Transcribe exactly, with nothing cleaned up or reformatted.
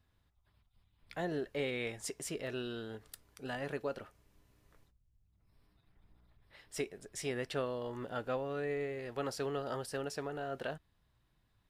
Ah, el, eh, sí, sí, el, la R cuatro. Sí, sí, de hecho, m- acabo de, bueno, hace, uno, hace una semana atrás